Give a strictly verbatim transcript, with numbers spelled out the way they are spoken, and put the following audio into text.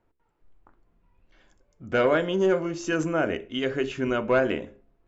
Давай меня вы все знали, я хочу на Бали.